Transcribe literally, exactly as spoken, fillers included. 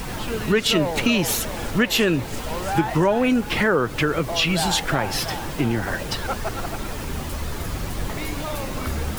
rich in peace, rich in the growing character of Jesus Christ in your heart.